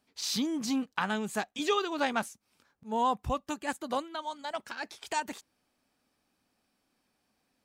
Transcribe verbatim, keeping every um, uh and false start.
新人アナウンサー以上でございます。もうポッドキャストどんなもんなのか聞きたい。